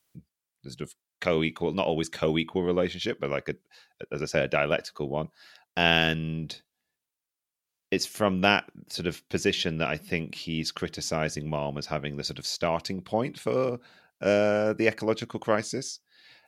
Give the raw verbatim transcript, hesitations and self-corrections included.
a sort of co-equal, not always co-equal relationship, but like a, as I say, a dialectical one. And it's from that sort of position that I think he's criticizing Malm as having the sort of starting point for uh, the ecological crisis.